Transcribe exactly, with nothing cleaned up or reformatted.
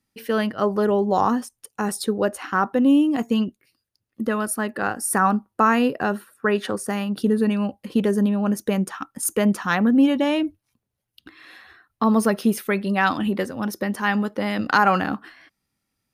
feeling a little lost as to what's happening. I think there was like a sound bite of Rachel saying he doesn't even he doesn't even want to spend t- spend time with me today. Almost like he's freaking out and he doesn't want to spend time with them. I don't know.